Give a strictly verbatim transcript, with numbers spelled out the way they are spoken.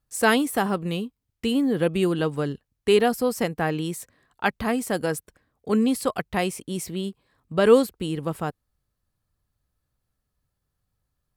سائیں صاحب نے تین ربیع الاول تیرہ سو سینتالیس اٹھایس اگست انیس سو اٹھایس عیسوی بروز پیر وفات